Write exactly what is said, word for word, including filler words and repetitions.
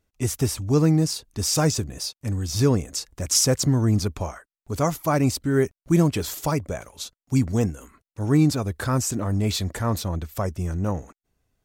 It's this willingness, decisiveness, and resilience that sets Marines apart. With our fighting spirit, we don't just fight battles, we win them. Marines are the constant our nation counts on to fight the unknown.